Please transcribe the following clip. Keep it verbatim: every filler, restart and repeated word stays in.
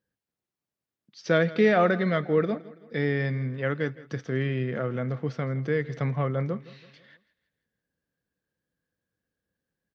¿Sabes qué? Ahora que me acuerdo, en- y ahora que te estoy hablando justamente, que estamos hablando,